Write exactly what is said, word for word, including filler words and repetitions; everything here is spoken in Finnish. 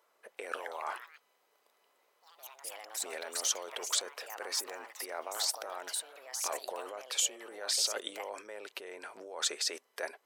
eroa. Mielenosoitukset presidenttiä vastaan alkoivat Syyriassa jo melkein vuosi sitten.